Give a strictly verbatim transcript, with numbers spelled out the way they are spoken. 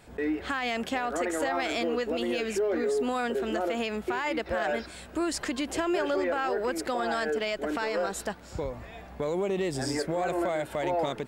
Hi, I'm Carol Texera, and with me here is Bruce Moran from the Fairhaven Fire Department. Bruce, could you tell me a little about what's going on today at the Fire Muster? Well, well what it is is it's water firefighting competition.